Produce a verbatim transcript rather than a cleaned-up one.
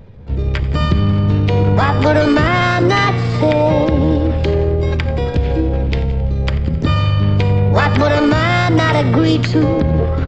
What would a man not say? What would a man not agree to?